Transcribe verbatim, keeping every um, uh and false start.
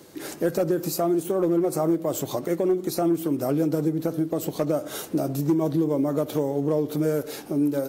ერთადერთი სამინისტრო, რომელმაც არ მიპასუხა. ეკონომიკის სამინისტრომ ძალიან დადებითად მიპასუხა და დიდი მადლობა მაგათ, რომ უბრალოდ მე